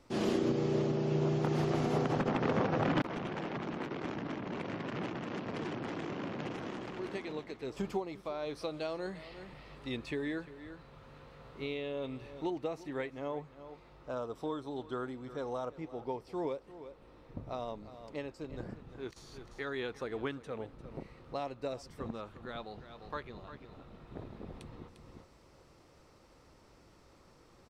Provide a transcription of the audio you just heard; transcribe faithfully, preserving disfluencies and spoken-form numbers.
We're taking a look at this two twenty-five Sundowner, the interior, and a little dusty right now. Uh, the floor is a little dirty. We've had a lot of people go through it, um, and it's in this area. It's like a wind tunnel. A lot of dust from the gravel parking lot.